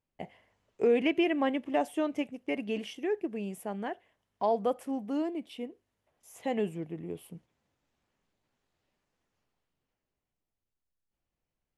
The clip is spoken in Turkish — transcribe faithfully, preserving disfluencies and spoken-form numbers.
Öyle bir manipülasyon teknikleri geliştiriyor ki bu insanlar, aldatıldığın için sen özür diliyorsun.